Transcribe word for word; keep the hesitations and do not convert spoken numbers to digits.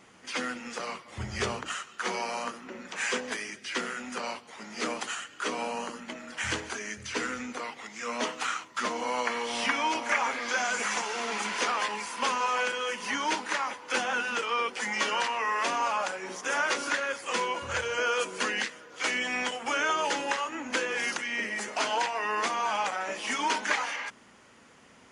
Turn dark when you're gone. They turn dark when you're gone. They turn dark when you're gone. You got that hometown smile. You got that look in your eyes that says, oh, everything will one day be alright. You got